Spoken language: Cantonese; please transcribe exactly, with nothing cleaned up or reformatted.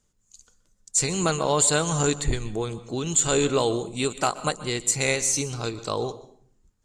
請問我想去屯門管翠路要搭乜嘢車先去到